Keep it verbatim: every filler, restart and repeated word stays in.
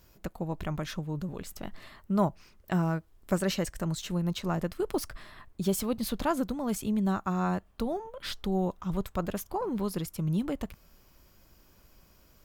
такого прям большого удовольствия. Но, возвращаясь к тому, с чего я начала этот выпуск, я сегодня с утра задумалась именно о том, что а вот в подростковом возрасте мне бы это